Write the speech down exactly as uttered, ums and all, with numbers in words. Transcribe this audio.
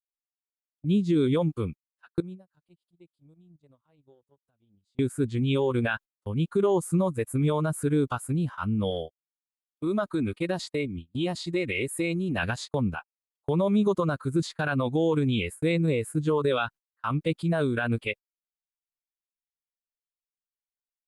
にじゅうよんぷん、巧みな駆け引きでキム・ミンジェの背後を取ったビニシウス・ジュニオールが、トニ・クロースの絶妙なスルーパスに反応。うまく抜け出して右足で冷静に流し込んだ。この見事な崩しからのゴールに エスエヌエス 上では、完璧な裏抜け。